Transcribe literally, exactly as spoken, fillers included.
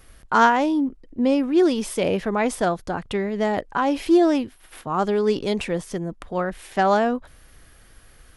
I may really say for myself, Doctor, that I feel a fatherly interest in the poor fellow.